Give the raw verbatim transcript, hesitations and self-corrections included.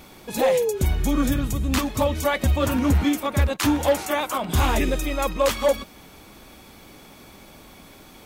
Hey, voodoo hitters with the new cold track, and for the new beef, I got the two oh strap. I'm high in the fiend, I blow coke.